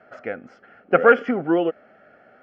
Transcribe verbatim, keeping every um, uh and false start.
skins. The first two rulers